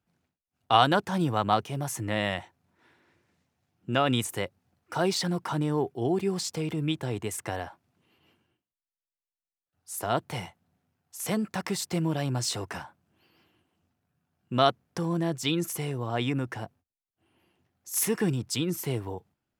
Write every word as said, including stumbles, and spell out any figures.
あなたには負けますね。何せ会社の金を横領しているみたいですから。さて、選択してもらいましょうか。まっとうな人生を歩むか、すぐに人生を